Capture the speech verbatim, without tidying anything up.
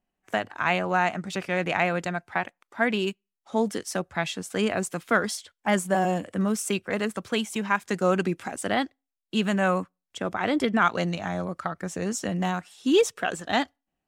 that Iowa, in particular the Iowa Democratic Party, holds it so preciously as the first, as the, the most sacred, as the place you have to go to be president, even though Joe Biden did not win the Iowa caucuses and now he's president.